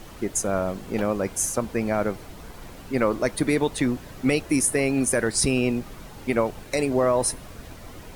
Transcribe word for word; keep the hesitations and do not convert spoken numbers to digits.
It's um, you know, like something out of, you know, like to be able to make these things that are seen, you know, anywhere else